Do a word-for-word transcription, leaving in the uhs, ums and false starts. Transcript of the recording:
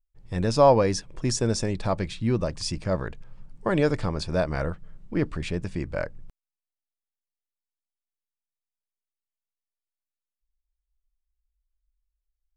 And as always, please send us any topics you would like to see covered, or any other comments for that matter. We appreciate the feedback.